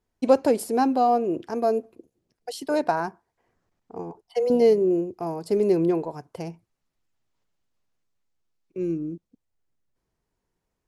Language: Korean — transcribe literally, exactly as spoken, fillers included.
디버터 있으면 한번 한번 시도해봐. 어, 재밌는 어 재밌는 음료인 것 같아. 음.